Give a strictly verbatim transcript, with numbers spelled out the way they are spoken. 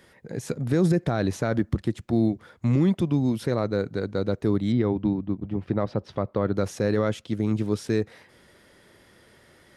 essa- ver os detalhes, sabe? Porque, tipo, muito do, sei lá, da, da, da- da teoria ou do, do- de um final satisfatório da série, eu acho que vem de você